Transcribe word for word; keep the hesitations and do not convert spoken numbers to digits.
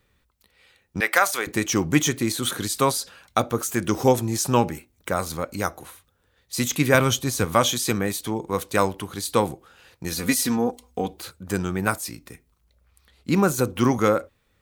Не казвайте, че обичате Исус Христос, а пък сте духовни сноби, казва Яков. Всички вярващи са ваше семейство в тялото Христово, независимо от деноминациите. Има за друга